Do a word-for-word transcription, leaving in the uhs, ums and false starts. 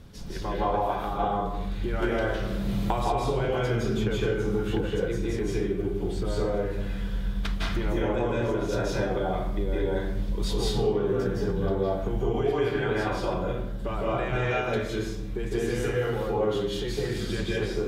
in my life. Um, you know, yeah, I sort of went into the church of Liverpool shirts in the city of Liverpool, so, you know, you know what there's that say about, you know, a small relative in my life. We've always been outside, but now there's just, there's this area which seems to suggest that